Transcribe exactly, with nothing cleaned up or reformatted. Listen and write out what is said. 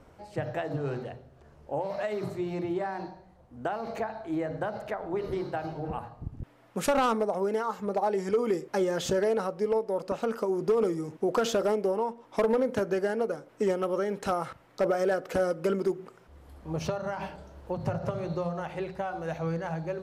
shaqadooda oo ay fiiriyaan dalka iyo dadka wixii dan u ah musharaxa madaxweyne Axmed Cali Hilowle ayaa sheegay in haddii loo doorto xilka uu doonayo uu ka shaqayn doono horumarinta deegaanada iyo nabadeynta qabaa'ilka Galmudug musharax u tartami doona xilka madaxweynaha